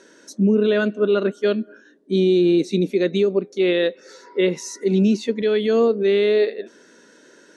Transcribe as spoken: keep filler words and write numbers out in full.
muy relevante para la región y significativo porque es el inicio, creo yo, de